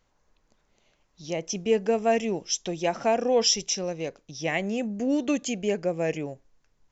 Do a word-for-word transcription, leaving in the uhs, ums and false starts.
я тебе говорю что я хороший человек я не буду тебе говорю